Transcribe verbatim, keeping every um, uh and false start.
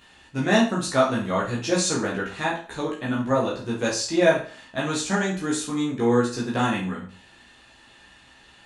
The man from Scotland Yard had just surrendered hat, coat, and umbrella to the vestiaire and was turning through swinging doors to the dining room.